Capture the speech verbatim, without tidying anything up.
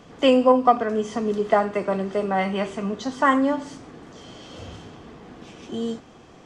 Tengo un compromiso militante con el tema desde hace muchos años y